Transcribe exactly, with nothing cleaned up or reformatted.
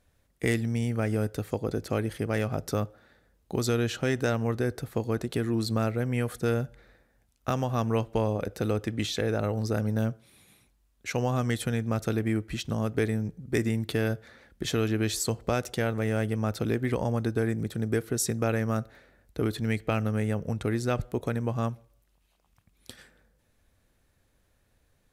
علمی و یا اتفاقات تاریخی و یا حتی گزارش‌هایی در مورد اتفاقاتی که روزمره میفته، اما همراه با اطلاعات بیشتری در اون زمینه. شما هم میتونید مطالبی رو پیشنهاد برین بدین که بشه راجبش صحبت کرد و یا اگه مطالبی رو آماده دارید میتونید بفرستید برای من تا بتونیم یک برنامه‌ای هم اونطوری ضبط بکنیم با هم.